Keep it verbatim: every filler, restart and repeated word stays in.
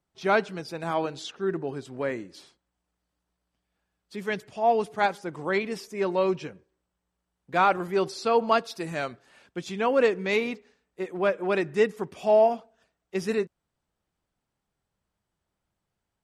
judgments and how inscrutable His ways. See, friends, Paul was perhaps the greatest theologian. God revealed so much to him. But you know what it made? It, what, what it did for Paul is that it